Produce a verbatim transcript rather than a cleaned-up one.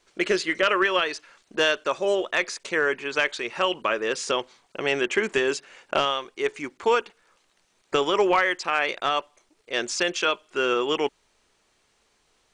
Because you've got to realize that the whole X carriage is actually held by this. So, I mean, the truth is, um, if you put the little wire tie up and cinch up the little